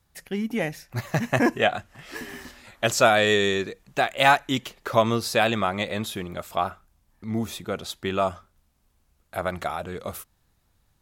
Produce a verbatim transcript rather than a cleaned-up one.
Skrigjazz. Ja. Altså, øh, der er ikke kommet særlig mange ansøgninger fra musikere, der spiller avantgarde og